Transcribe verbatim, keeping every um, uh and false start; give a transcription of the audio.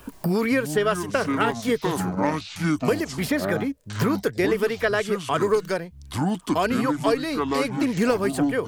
Courier सेवासित राखिएको छु। मैले विशेष गरी द्रुत डेलिभरीका लागि अनुरोध गरेँ अनि यो अहिले एक दिन ढिलो भइसक्यो।